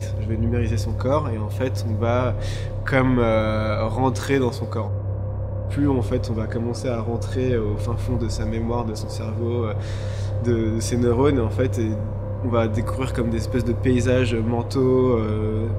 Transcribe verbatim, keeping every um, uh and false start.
Je vais numériser son corps et en fait on va comme euh, rentrer dans son corps. Plus en fait on va commencer à rentrer au fin fond de sa mémoire, de son cerveau, de, de ses neurones, et en fait et on va découvrir comme des espèces de paysages mentaux. Euh,